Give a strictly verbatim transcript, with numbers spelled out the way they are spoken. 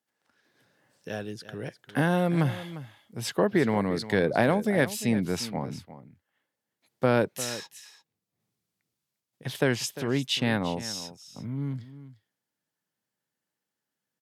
That is correct. Um, um the Scorpion, the Scorpion one was good. One was I don't good. think I I've don't seen, think I've this, seen one. this one. But, but if there's, if there's three, three channels, channels um,